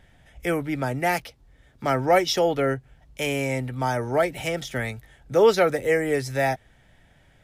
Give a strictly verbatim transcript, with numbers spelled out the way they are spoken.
it would be my neck, my right shoulder, and my right hamstring. Those are the areas that